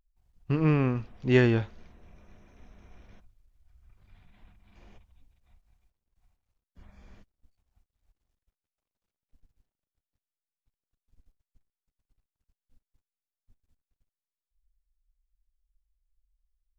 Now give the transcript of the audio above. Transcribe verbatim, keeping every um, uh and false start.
Mm-mm, iya iya.